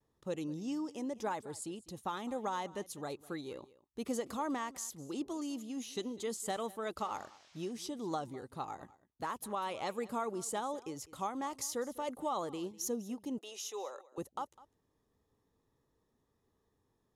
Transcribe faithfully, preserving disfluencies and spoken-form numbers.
putting you in the driver's seat to find a ride that's right for you. Because at CarMax, we believe you shouldn't just settle for a car. You should love your car. That's why every car we sell is CarMax certified quality, so you can be sure with up...